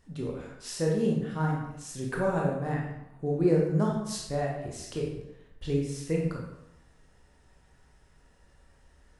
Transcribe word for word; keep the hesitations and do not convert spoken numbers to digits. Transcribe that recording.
Your Serene Highness require a man who will not spare his skin. Please think of it.